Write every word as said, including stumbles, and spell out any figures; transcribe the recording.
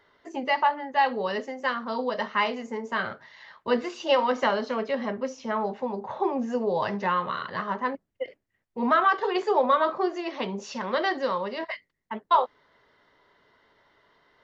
事情在发生在我的身上和我的孩子身上。我之前我小的时候就很不喜欢我父母控制我，你知道吗？然后他们，我妈妈，特别是我妈妈控制欲很强的那种，我就很很暴